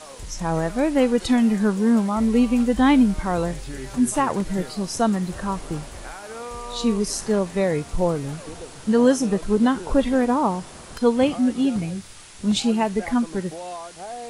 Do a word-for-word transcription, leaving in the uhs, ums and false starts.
However, they returned to her room on leaving the dining parlor, and sat with her till summoned to coffee. She was still very poorly, and Elizabeth would not quit her at all till late in the evening, when she had the comfort of